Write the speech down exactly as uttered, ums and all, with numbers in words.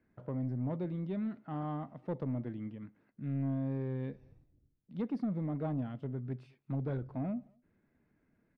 pomiędzy modelingiem a fotomodelingiem. Jakie są wymagania, żeby być modelką